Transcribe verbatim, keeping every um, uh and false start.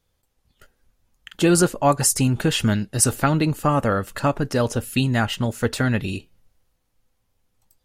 Joseph Augustine Cushman is a founding father of Kappa Delta Phi National Fraternity.